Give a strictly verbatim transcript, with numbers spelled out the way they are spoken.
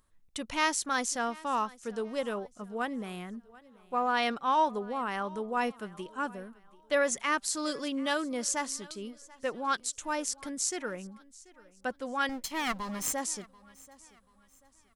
to pass myself off for the widow of one man, while I am all the while the wife of the other, there is absolutely no necessity that wants twice considering, but the one terrible necessity